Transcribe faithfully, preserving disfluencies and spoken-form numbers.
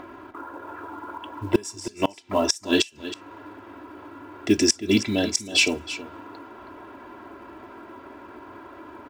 This is not my station. Dit is niet mijn station.